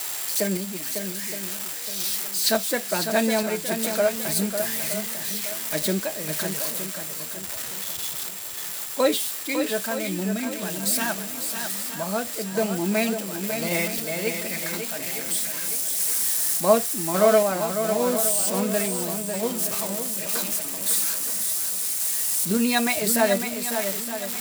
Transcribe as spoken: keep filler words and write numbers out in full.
सबसे प्राधान्य हमारी चित्रकला अजंता है। अजंता रखन कोई स्टिल रखा नहीं, मोमेंट वाला साहब बहुत एकदम मोमेंट लिरिक रखा बहुत मरोड़ वाला बहुत सौंदर्य बहुत दुनिया में ऐसा